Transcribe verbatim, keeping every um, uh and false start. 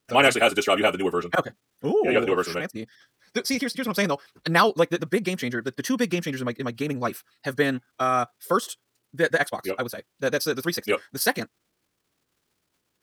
Mine actually has a disc drive. You have the newer version. Okay. Ooh, yeah, you have the newer version. Right? See, here's, here's what I'm saying, though. Now, like, the, the big game changer, the, the two big game changers in my in my gaming life have been, uh, first, the, the Xbox, yep. I would say. That, that's the, the three sixty. Yep. The second